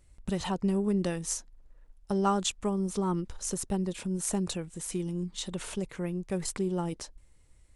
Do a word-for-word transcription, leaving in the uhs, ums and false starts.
but it had no windows. A large bronze lamp, suspended from the centre of the ceiling, shed a flickering, ghostly light.